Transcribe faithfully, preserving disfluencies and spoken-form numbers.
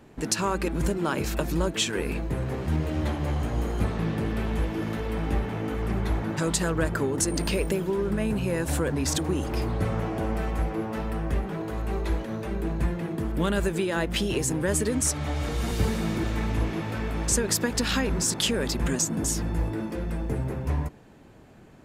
The target with a life of luxury. Hotel records indicate they will remain here for at least a week. One other V I P is in residence, so expect a heightened security presence.